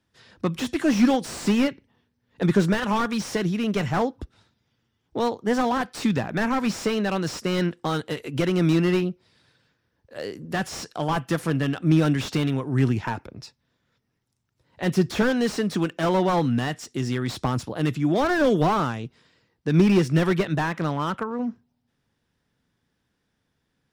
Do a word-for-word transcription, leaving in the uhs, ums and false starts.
But just because you don't see it, and because Matt Harvey said he didn't get help, well, there's a lot to that. Matt Harvey saying that on the stand on uh, getting immunity, uh, that's a lot different than me understanding what really happened. And to turn this into an L O L Mets is irresponsible. And if you want to know why the media is never getting back in the locker room,